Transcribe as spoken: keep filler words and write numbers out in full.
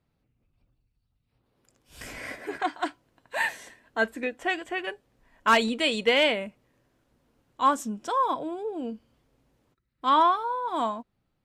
아, 지금 최근, 최근? 아, 이 대 이 대. 아, 진짜? 오. 아.